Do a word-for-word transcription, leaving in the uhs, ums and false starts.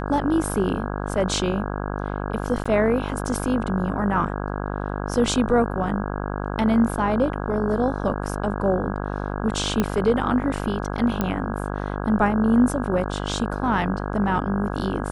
"Let me see," said she, "if the fairy has deceived me or not." So she broke one, and inside it were little hooks of gold, which she fitted on her feet and hands, and by means of which she climbed the mountain with ease.